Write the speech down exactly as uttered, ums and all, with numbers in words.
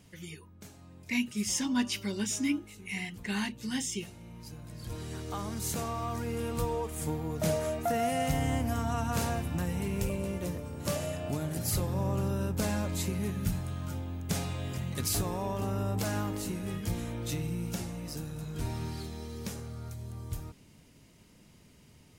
you. Thank you so much for listening, and God bless you. I'm sorry, Lord, for the thing I've made it. When it's all about you, it's all about you, Jesus.